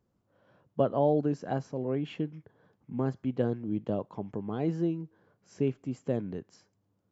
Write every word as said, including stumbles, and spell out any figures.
But all this acceleration must be done without compromising safety standards.